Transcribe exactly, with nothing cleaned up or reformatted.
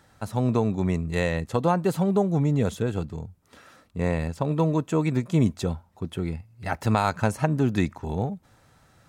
성동구민. 예, 저도 한때 성동구민이었어요. 저도. 예, 성동구 쪽이 느낌 있죠. 그쪽에 야트막한 산들도 있고.